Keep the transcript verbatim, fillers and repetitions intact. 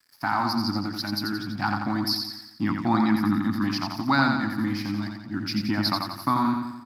thousands of other sensors and data points, you know, pulling in from information off the web, information like your G P S off your phone,